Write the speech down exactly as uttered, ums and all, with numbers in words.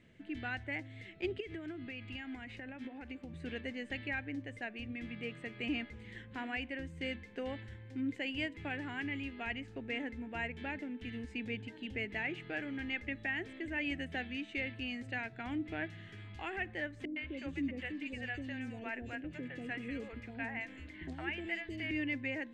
की बात है, इनकी दोनों बेटियां माशाल्लाह बहुत ही खूबसूरत है, जैसा कि आप इन तस्वीर में भी देख सकते हैं। हमारी तरफ से तो सैयद फरहान अली वारिस को बेहद मुबारकबाद उनकी दूसरी बेटी की पैदाइश पर। उन्होंने अपने फैंस के साथ ये तस्वीर शेयर की इंस्टा अकाउंट पर और हर तरफ से शोबिज़ इंडस्ट्री की तरफ से उन्हें मुबारकबाद का सिलसिला शुरू हो चुका है। हमारी तरफ से भी उन्हें बेहद